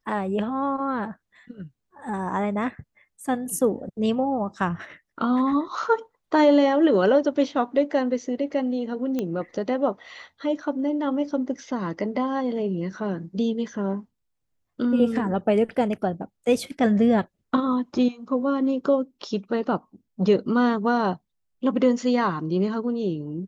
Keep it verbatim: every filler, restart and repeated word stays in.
อ่ายี่ห้ออืมอ่าอะไรนะซันสุนิโมค่ะอ๋อตายแล้วหรือว่าเราจะไปช็อปด้วยกันไปซื้อด้วยกันดีคะคุณหญิงแบบจะได้แบบให้คำแนะนำให้คำปรึกษากันได้อะไรอย่างเงี้ยค่ะดีไหมคะอืดีม ค่ะเราไปด้วยกันดีกว่าแบบได้ช่วยกันเลือกอ่าจริงเพราะว่านี่ก็คิดไว้แบบเยอะมากว่าเราไปเดินสยามดีไหมคะคุณหญิง